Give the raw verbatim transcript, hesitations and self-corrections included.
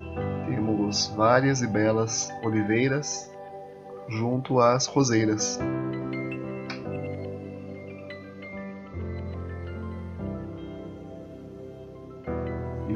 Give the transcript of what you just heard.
Temos várias e belas oliveiras junto às roseiras.